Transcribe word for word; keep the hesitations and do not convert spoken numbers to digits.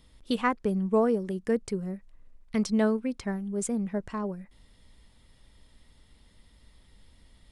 He had been royally good to her, and no return was in her power.